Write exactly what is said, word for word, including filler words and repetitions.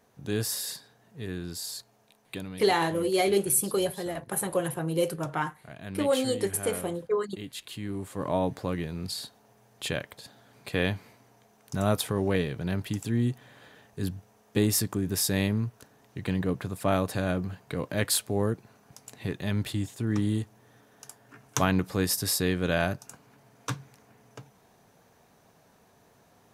This is gonna make a Claro, y huge ahí el difference veinticinco in ya your fa- la- settings. pasan con la familia de tu papá. All right, and Qué make sure bonito, you Stephanie, have qué bonito. H Q for all plugins checked. Okay. Now that's for Wave. And M P three is basically the same. You're gonna go up to the File tab, go Export, hit M P three, find a place to save it at.